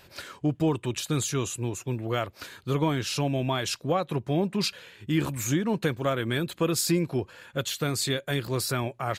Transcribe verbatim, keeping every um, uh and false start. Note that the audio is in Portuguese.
O Porto distanciou-se no segundo lugar. Dragões somam mais quatro pontos e reduziram temporariamente para cinco a distância em relação às